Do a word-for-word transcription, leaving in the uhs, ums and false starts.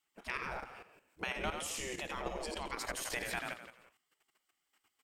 Ben là, tu t'es en maudit, toi, parce que tu t'es fait.